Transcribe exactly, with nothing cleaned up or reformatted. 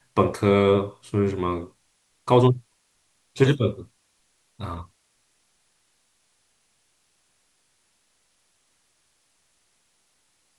本科说是什么高中，这是本科啊。